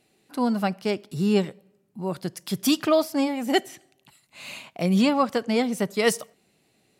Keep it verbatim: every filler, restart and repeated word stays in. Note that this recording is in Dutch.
Toonde van, kijk, hier wordt het kritiekloos neergezet. En hier wordt het neergezet juist